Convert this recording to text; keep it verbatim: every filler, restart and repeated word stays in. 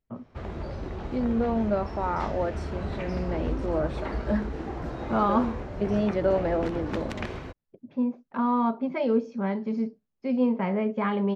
运动的话，我其实没做什么，哦，最近一直都没有运动。平哦，平常有喜欢就是最近宅在家里面